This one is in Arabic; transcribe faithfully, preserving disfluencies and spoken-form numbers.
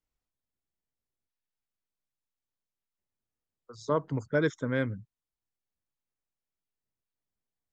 بالظبط، مختلف تماما.